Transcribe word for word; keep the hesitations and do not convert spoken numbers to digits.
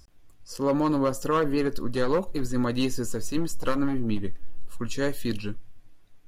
Соломоновы Острова верят в диалог и взаимодействие со всеми странами в мире, включая Фиджи.